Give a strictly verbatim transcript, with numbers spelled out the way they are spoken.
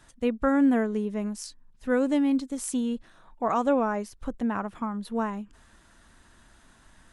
they burn their leavings, throw them into the sea, or otherwise put them out of harm's way.